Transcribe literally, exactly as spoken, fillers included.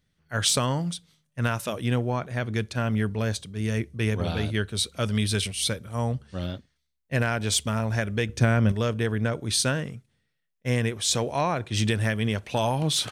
our songs. And I thought, you know what, have a good time. You're blessed to be, a, be able right. to be here because other musicians are sitting at home. Right. And I just smiled, had a big time, and loved every note we sang. And it was so odd because you didn't have any applause